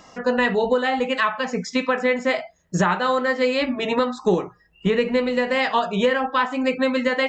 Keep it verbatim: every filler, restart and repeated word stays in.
करना है वो बोला है, लेकिन आपका साठ परसेंट से ज्यादा होना चाहिए मिनिमम स्कोर, ये देखने मिल जाता है। और ईयर ऑफ पासिंग देखने मिल जाता है,